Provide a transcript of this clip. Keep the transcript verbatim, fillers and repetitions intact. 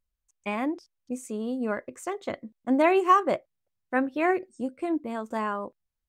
and you see your extension. And there you have it. From here, you can build out